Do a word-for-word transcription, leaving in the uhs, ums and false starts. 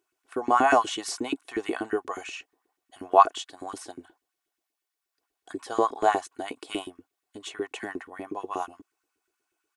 For miles she sneaked through the underbrush and watched and listened, until at last night came and she returned to Rainbow Bottom.